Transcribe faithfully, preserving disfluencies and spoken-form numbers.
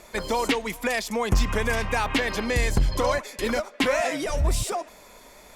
도도 we flash 모인 지폐는 다 Benjamins. Throw it in the bag. Hey yo, what's up?